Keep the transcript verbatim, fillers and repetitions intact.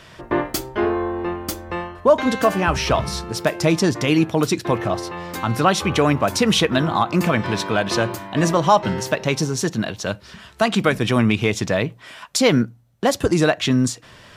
Welcome to Coffee House Shots, The Spectator's daily politics podcast. I'm delighted to be joined by Tim Shipman, our incoming political editor, and Isabel Hardman, The Spectator's assistant editor. Thank you both for joining me here today. Tim, let's put these elections